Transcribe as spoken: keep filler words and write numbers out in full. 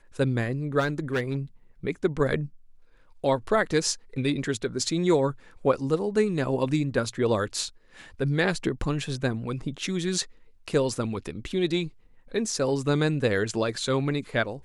The men grind the grain, make the bread, or practice, in the interest of the seigneur, what little they know of the industrial arts. The master punishes them when he chooses, kills them with impunity, and sells them and theirs like so many cattle.